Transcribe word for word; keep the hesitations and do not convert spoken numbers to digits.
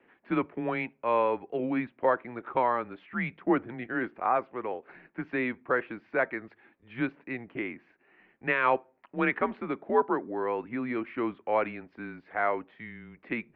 to the point of always parking the car on the street toward the nearest hospital to save precious seconds just in case. Now, when it comes to the corporate world, Helios shows audiences how to take